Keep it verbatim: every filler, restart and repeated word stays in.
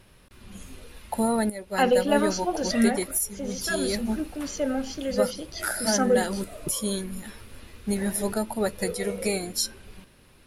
Avec l'avancement de son œuvre, ses histoires ne sont plus consciemment philosophiques ou symboliques. Ntibivuga ko batagira ubwenge